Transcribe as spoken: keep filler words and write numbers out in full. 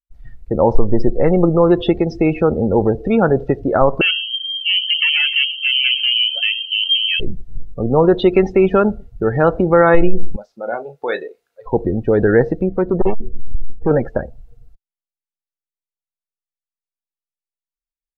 You can also visit any Magnolia Chicken station in over three hundred fifty outlets. Magnolia Chicken Station, your healthy variety, mas maraming pwede. I hope you enjoyed the recipe for today. Till next time.